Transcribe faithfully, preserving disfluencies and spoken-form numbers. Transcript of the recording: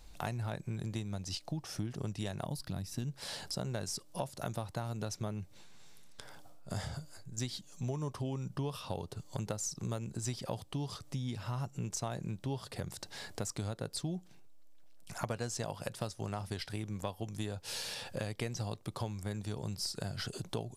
Einheiten, in denen man sich gut fühlt und die ein Ausgleich sind, sondern da ist oft einfach darin, dass man äh, sich monoton durchhaut und dass man sich auch durch die harten Zeiten durchkämpft. Das gehört dazu. Aber das ist ja auch etwas, wonach wir streben, warum wir äh, Gänsehaut bekommen, wenn wir uns äh, Do-